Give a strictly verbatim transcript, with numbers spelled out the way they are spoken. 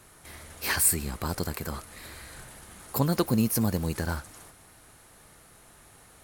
安いアパートだけど、こんなとこにいつまでもいたら